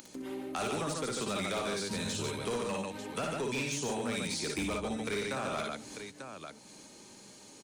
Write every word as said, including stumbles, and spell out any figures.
Algunas personalidades en su entorno dan comienzo a una iniciativa concreta a la